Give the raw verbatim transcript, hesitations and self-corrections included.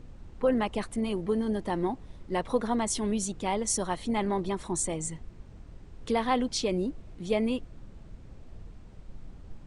Paul McCartney ou Bono notamment, la programmation musicale sera finalement bien française. Clara Luciani, Vianney,